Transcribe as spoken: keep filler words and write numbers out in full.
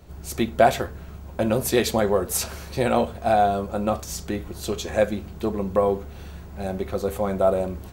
speak better, enunciate my words, you know, um, and not to speak with such a heavy Dublin brogue, um, because I find that um,